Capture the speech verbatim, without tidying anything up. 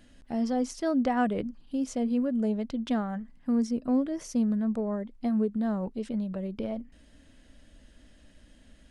As I still doubted, he said he would leave it to John, who was the oldest seaman aboard, and would know if anybody did.